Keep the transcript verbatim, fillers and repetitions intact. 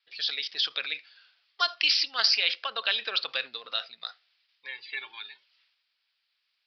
Ποιος ελέγχει τη Super League. Μα τι σημασία έχει, πάντα ο καλύτερος το παίρνει το πρωτάθλημα. Ναι, χαίρομαι πολύ.